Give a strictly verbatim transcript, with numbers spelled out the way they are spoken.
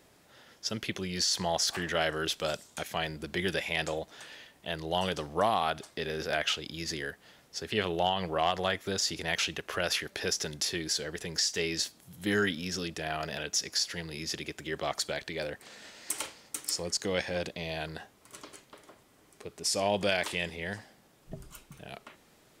Some people use small screwdrivers, but I find the bigger the handle and the longer the rod, it is actually easier. So if you have a long rod like this, you can actually depress your piston too, so everything stays very easily down and it's extremely easy to get the gearbox back together. So let's go ahead and put this all back in here. Now,